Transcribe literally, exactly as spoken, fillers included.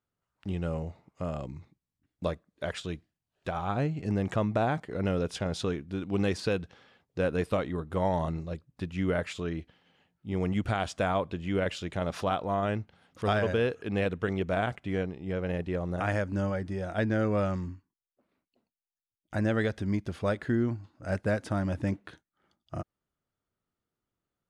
you know, um, like actually die and then come back? I know that's kind of silly. When they said that they thought you were gone, like, did you actually, you know, when you passed out, did you actually kind of flatline for a little I, bit and they had to bring you back? Do you have, you have any idea on that? I have no idea. I know, um, I never got to meet the flight crew at that time. I think, uh,